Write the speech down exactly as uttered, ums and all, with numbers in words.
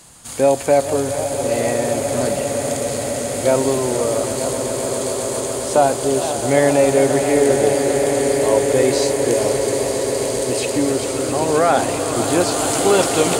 bell pepper, and onion. Got a little uh, side dish marinade over here. I'll baste uh, the skewers. All right, we just flipped them.